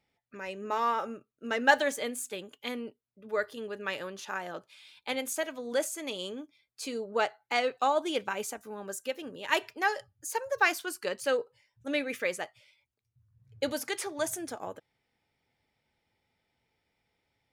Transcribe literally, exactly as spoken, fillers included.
my mom, my mother's instinct and working with my own child. And instead of listening to what all the advice everyone was giving me, I now some of the advice was good. So let me rephrase that. It was good to listen to all the